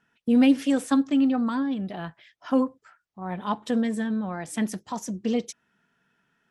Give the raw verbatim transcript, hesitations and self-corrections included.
You may feel something in your mind, a hope or an optimism or a sense of possibility.